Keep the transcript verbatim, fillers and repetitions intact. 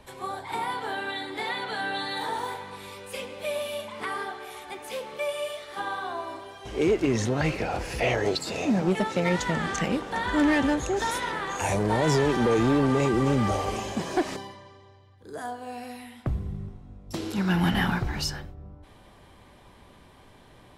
It is like a fairy tale. Are we the fairy tale type on Red Houses? I wasn't, but you make me bone. Lover. You're my one hour person.